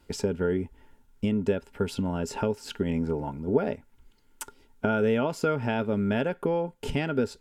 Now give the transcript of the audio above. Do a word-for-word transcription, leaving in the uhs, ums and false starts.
I said, very in-depth personalized health screenings along the way. Uh, they also have a medical cannabis